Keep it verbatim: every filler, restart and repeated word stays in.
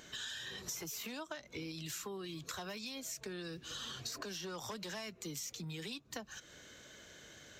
C'est sûr, et il faut y travailler. Ce que, ce que je regrette et ce qui m'irrite,